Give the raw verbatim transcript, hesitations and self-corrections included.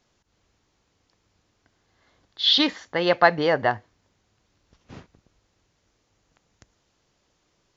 Чистая победа!